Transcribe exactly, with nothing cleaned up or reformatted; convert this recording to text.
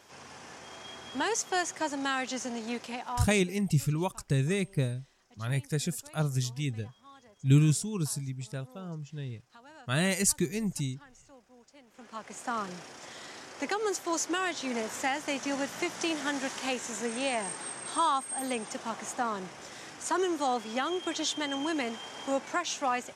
تخيل أنت في الوقت ذاك معناها اكتشفت أرض جديدة، الريسورس اللي باش تلقاها مش نية، معناها اسكو أنت The government's forced marriage unit says they deal with fifteen hundred cases a year, half are linked to Pakistan. Some involve young British men and women who are pressurized